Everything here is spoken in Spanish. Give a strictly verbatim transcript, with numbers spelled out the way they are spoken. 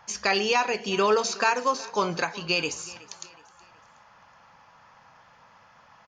La Fiscalía retiró los cargos contra Figueres.